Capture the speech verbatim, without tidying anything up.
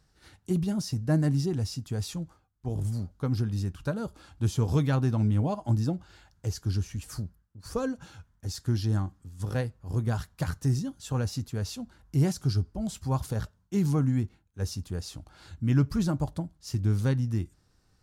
Eh bien, c'est d'analyser la situation pour vous, comme je le disais tout à l'heure, de se regarder dans le miroir en disant « Est-ce que je suis fou ou folle ? Est-ce que j'ai un vrai regard cartésien sur la situation ? Et est-ce que je pense pouvoir faire évoluer la situation ?» Mais le plus important, c'est de valider